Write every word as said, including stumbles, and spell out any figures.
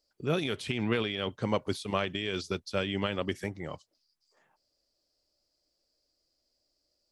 they'll your team really, you know, come up with some ideas that uh, you might not be thinking of.